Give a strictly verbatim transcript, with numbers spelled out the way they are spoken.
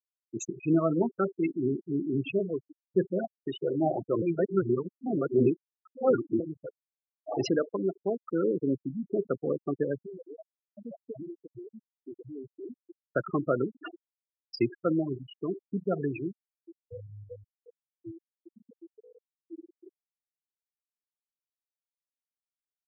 Généralement, ça, c'est une, une, une chambre qui préfère, spécialement en termes de on m'a donné trois jours. Et c'est la première fois que je me suis dit, tiens, ça pourrait être intéressant. Ça craint pas l'eau, c'est extrêmement résistant, hyper léger.